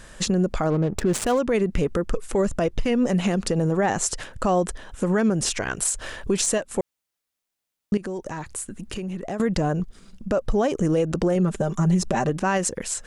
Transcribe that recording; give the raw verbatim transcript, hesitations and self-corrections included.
in the Parliament to a celebrated paper put forth by Pym and Hampden and the rest, called the Remonstrance, which set forth legal acts that the king had ever done, but politely laid the blame of them on his bad advisers.